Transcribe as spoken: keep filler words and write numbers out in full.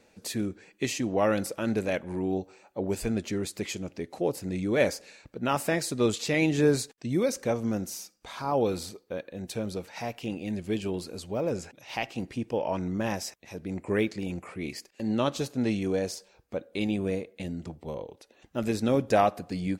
to issue warrants under that rule uh, within the jurisdiction of their courts in the U S. But now, thanks to those changes, the U S government's powers uh, in terms of hacking individuals as well as hacking people en masse has been greatly increased. And not just in the U S, but anywhere in the world. Now, there's no doubt that the U